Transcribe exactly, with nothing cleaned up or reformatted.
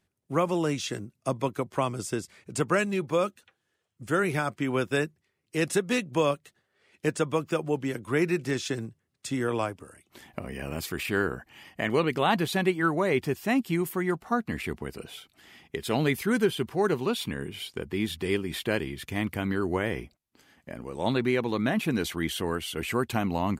Revelation, A Book of Promises. It's a brand new book. Very happy with it. It's a big book. It's a book that will be a great addition to your library. Oh, yeah, that's for sure. And we'll be glad to send it your way to thank you for your partnership with us. It's only through the support of listeners that these daily studies can come your way. And we'll only be able to mention this resource a short time longer.